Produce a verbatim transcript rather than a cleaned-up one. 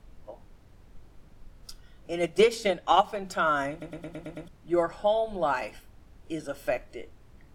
In addition, oftentimes your home life is affected